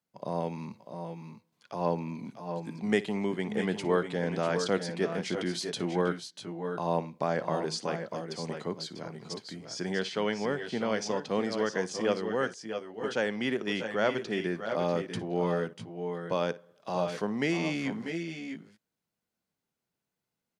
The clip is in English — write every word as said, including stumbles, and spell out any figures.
um, um, um, um, making moving making image work, moving and image I started to get introduced to, to work to work um, by um, artists like, by like artists Tony like, Cooks, like who happens to be sitting here showing work. You know, I saw Tony's work, I see other work, which I immediately gravitated uh, toward. But uh, for me, for me.